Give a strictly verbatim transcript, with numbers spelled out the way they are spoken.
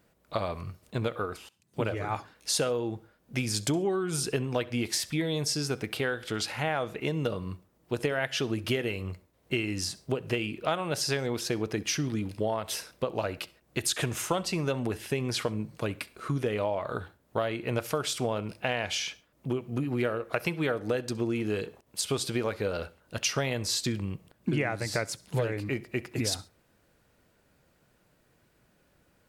um, in the earth, whatever. Yeah. So these doors and like the experiences that the characters have in them, what they're actually getting is what they, I don't necessarily say what they truly want, but like it's confronting them with things from like who they are, right? In the first one, Ash, we, we, we are, I think we are led to believe that it's supposed to be like a, a trans student. Yeah, I think that's very, like, it, it, it's, yeah.